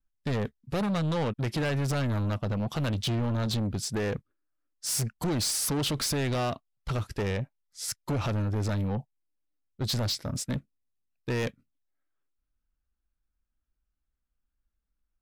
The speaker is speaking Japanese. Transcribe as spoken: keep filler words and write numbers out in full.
で、バルマンの歴代デザイナーの中でもかなり重要な人物で、すっごい装飾性が高くて、すっごい派手なデザインを打ち出してたんですね。で、